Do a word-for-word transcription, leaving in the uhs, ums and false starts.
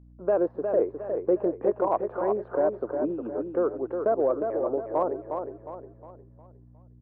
That is to say, they can pick off tiny scraps of weed or dirt which settle on an animal's body.